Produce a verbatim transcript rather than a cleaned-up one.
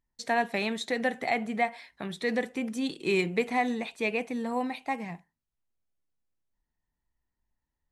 تشتغل، فهي مش تقدر تأدي ده، فمش تقدر تدي آه، بيتها الاحتياجات اللي هو محتاجها.